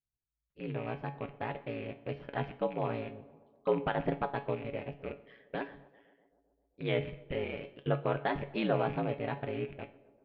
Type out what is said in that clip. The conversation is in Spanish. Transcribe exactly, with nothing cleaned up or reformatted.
y lo vas a cortar, eh, pues así como en, como para hacer patacón dirían esto, ¿no? Y este, lo cortas y lo vas a meter a freír, ¿no?